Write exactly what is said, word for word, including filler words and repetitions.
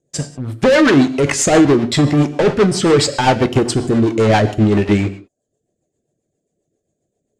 very exciting to the open source advocates within the A I community